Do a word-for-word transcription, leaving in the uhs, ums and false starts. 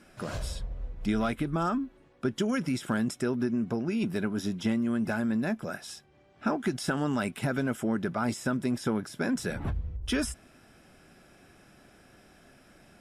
necklace. Do you like it, Mom? But Dorothy's friend still didn't believe that it was a genuine diamond necklace. How could someone like Kevin afford to buy something so expensive? Just